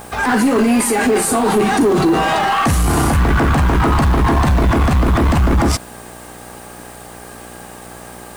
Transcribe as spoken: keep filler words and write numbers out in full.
A violência resolve tudo.